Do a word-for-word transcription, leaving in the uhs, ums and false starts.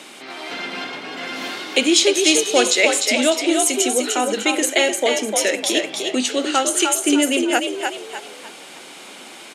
In addition to these projects, the European city will have the biggest airport in Turkey, which will have sixty million passengers.